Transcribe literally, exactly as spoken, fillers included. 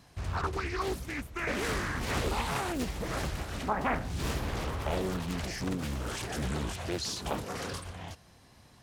How do we use these things? Oh, you choose to use this.